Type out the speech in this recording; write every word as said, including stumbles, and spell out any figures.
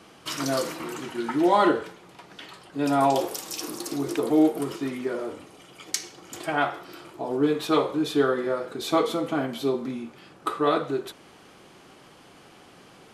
And I'll do your water. Then I'll, with the whole, with the uh, tap, I'll rinse out this area because sometimes there'll be crud that's